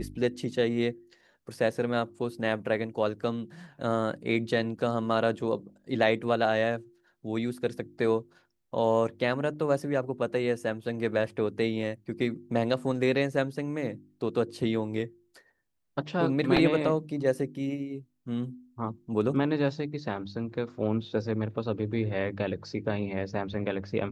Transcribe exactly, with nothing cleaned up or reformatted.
Display अच्छी चाहिए। Processor में आपको स्नैपड्रैगन क्वालकॉम एट जेन का हमारा जो अब इलाइट वाला आया है वो यूज़ कर सकते हो। और कैमरा तो वैसे भी आपको पता ही है सैमसंग के बेस्ट होते ही हैं, क्योंकि महंगा फ़ोन ले रहे हैं सैमसंग में तो तो अच्छे ही होंगे। अच्छा, तो मेरे को ये मैंने बताओ कि जैसे कि हाँ, हम्म बोलो। मैंने जैसे कि सैमसंग के फ़ोन्स, जैसे मेरे पास अभी भी है, गैलेक्सी का ही है, सैमसंग गैलेक्सी